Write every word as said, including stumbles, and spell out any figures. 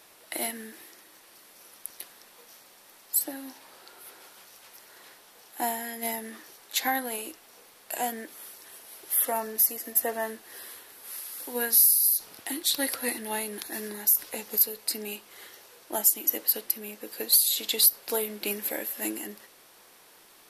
Um, so, and um, Charlie, and from season seven, was actually quite annoying in last episode to me, last night's episode to me, because she just blamed Dean for everything, and